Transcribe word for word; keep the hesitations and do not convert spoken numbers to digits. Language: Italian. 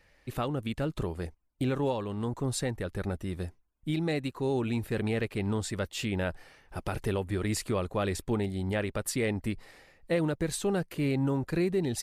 fa una vita altrove. Il ruolo non consente alternative. Il medico o l'infermiere che non si vaccina, a parte l'ovvio rischio al quale espone gli ignari pazienti, è una persona che non crede nel